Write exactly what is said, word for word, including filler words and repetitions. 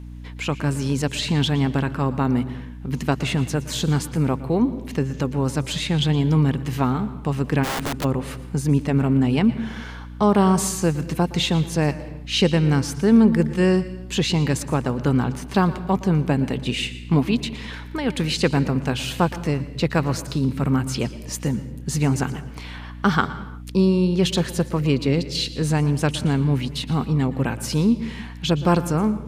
Przy okazji zaprzysiężenia Baracka Obamy w dwa tysiące trzynastym roku, wtedy to było zaprzysiężenie numer dwa po wygraniu wyborów z Mittem Romneyem, oraz w dwa tysiące siedemnastym, gdy przysięgę składał Donald Trump. O tym będę dziś mówić. No i oczywiście będą też fakty, ciekawostki, informacje z tym związane. Aha, i jeszcze chcę powiedzieć, zanim zacznę mówić o inauguracji, że bardzo